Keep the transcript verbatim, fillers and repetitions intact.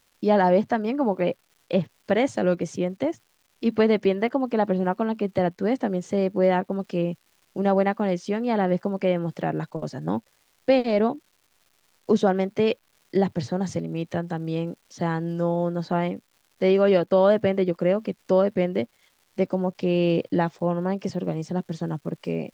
y a la vez también como que expresa lo que sientes y pues depende como que la persona con la que interactúes también se puede dar como que una buena conexión y a la vez como que demostrar las cosas, ¿no? Pero usualmente las personas se limitan también, o sea, no, no saben, te digo yo, todo depende, yo creo que todo depende de como que la forma en que se organizan las personas, porque